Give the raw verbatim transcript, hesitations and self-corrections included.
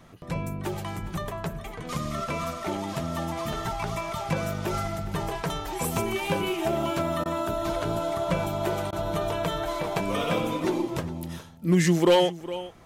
Nous ouvrons